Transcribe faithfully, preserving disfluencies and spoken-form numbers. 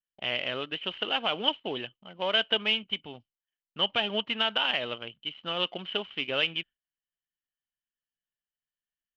É, ela deixou você levar uma folha. Agora também, tipo, não pergunte nada a ela, velho. Que senão ela come seu fígado. Ela